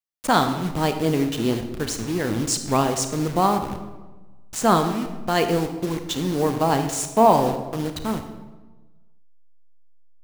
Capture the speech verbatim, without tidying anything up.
Some, by energy and perseverance, rise from the bottom. Some, by ill fortune or vice, fall from the top.